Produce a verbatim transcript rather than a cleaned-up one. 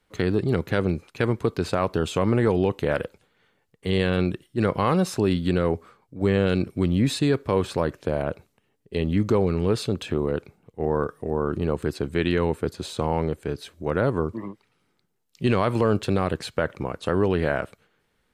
okay, that, you know, Kevin, Kevin put this out there, so I'm going to go look at it. And, you know, honestly, you know, when, when you see a post like that and you go and listen to it, or, or, you know, if it's a video, if it's a song, if it's whatever, mm-hmm. you know, I've learned to not expect much. I really have.